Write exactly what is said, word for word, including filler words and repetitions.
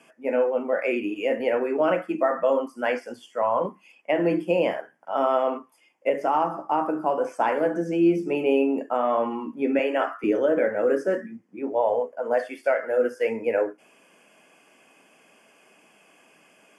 you know, when we're eighty. And, you know, we want to keep our bones nice and strong, and we can. Um, it's off, often called a silent disease, meaning um, you may not feel it or notice it. You, you won't unless you start noticing, you know,